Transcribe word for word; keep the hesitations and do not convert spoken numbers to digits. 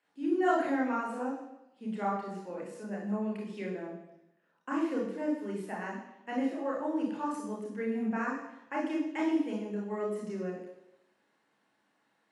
You know, Karamazov, he dropped his voice so that no one could hear them. I feel dreadfully sad, and if it were only possible to bring him back, I'd give anything in the world to do it.